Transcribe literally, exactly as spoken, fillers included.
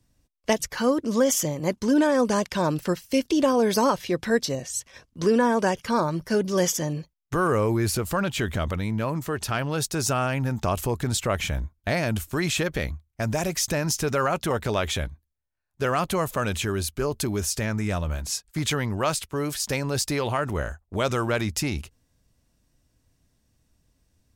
That's code LISTEN at Blue Nile dot com for fifty dollars off your purchase. Blue Nile dot com, code LISTEN. Burrow is a furniture company known for timeless design and thoughtful construction, and free shipping, and that extends to their outdoor collection. Their outdoor furniture is built to withstand the elements, featuring rust-proof stainless steel hardware, weather-ready teak,